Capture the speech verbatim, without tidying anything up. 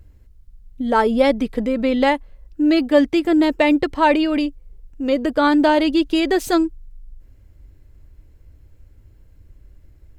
लाइयै दिखदे बेल्लै में गलती कन्नै पैंट फाड़ी ओड़ी। में दुकानदारै गी केह् दस्सङ?